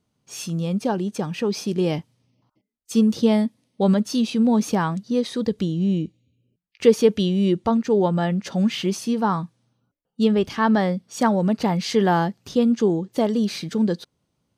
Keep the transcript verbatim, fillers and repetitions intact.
喜年教理讲授系列。今天我们继续默想耶稣的比喻，这些比喻帮助我们重拾希望，因为他们向我们展示了天主在历史中的作用。